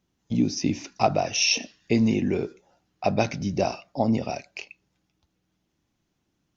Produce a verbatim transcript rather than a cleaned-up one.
Youssef Habash est né le à Bakhdida en Irak.